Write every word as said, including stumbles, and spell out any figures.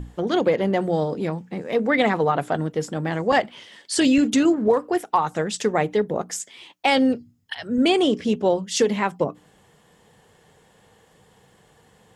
a little bit, and then we'll, you know, we're going to have a lot of fun with this no matter what. So you do work with authors to write their books, and many people should have books.